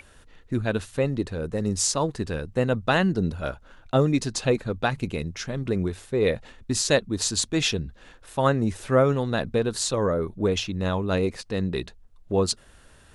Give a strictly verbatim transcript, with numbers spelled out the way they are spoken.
who had offended her, then insulted her, then abandoned her, only to take her back again, trembling with fear, beset with suspicion, finally thrown on that bed of sorrow where she now lay extended, was